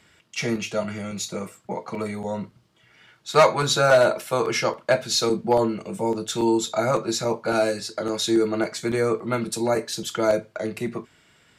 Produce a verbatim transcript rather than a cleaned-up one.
changed down here and stuff, what colour you want. So that was uh, Photoshop episode one of all the tools. I hope this helped, guys, and I'll see you in my next video. Remember to like, subscribe, and keep up.